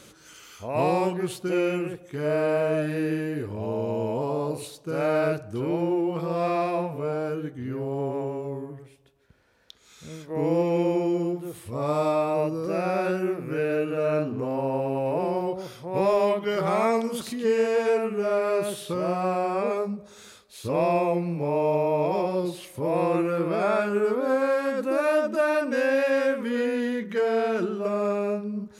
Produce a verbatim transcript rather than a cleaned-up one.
og styrke i oss det du har gjort. God Fader ville lov, og hans kjære sønn, som oss forvervede den evige lønn.